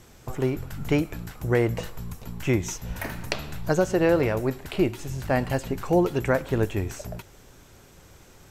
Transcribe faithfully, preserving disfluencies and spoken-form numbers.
Lovely deep red juice. As I said earlier, with the kids, this is fantastic. Call it the Dracula juice.